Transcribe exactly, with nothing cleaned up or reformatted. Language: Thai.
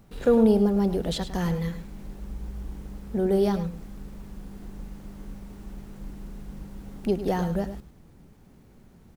พรุ่งนี้มันวันหยุดราชการนะรู้หรือยังหยุดยาวด้วย